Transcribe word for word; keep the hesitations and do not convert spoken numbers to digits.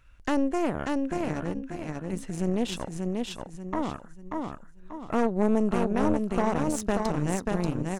And there, and there, and there is his initials, his initials, R, R. Oh, woman, the amount of thought I spent on that ring,